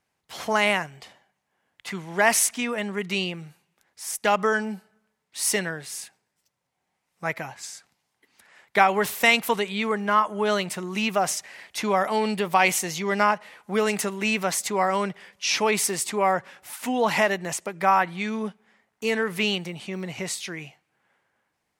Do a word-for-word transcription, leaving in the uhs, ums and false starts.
planned to rescue and redeem stubborn sinners like us. God, we're thankful that you are not willing to leave us to our own devices. You are not willing to leave us to our own choices, to our fool-headedness. But God, you intervened in human history